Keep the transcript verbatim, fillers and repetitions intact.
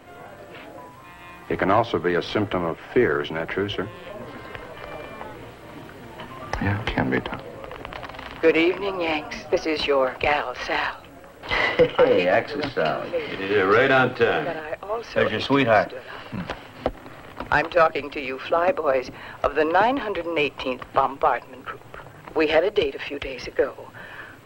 It can also be a symptom of fear, isn't that true, sir? Yeah, it can be, Tom. Good evening, Yanks. This is your gal, Sal. Hey, Axis Sal. Yeah, right on time. There's your sweetheart. I'm talking to you flyboys of the nine hundred eighteenth Bombardment Group. We had a date a few days ago.